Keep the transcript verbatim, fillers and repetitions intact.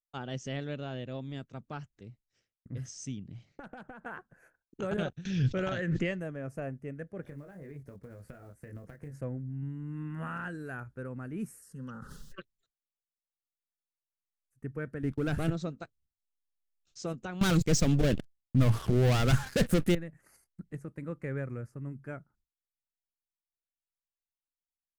Para ese es el verdadero me atrapaste. Es cine. Coño, pero entiéndeme, o sea, entiende por qué no las he visto, pues, o sea, se nota que son malas, pero malísimas. Ese tipo de películas. Bueno, son tan, son tan malos que son buenos. No, guada. Eso tiene, eso tengo que verlo, eso nunca.